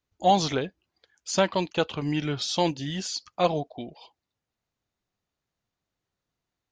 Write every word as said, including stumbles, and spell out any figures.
Anzelet, cinquante-quatre mille cent dix Haraucourt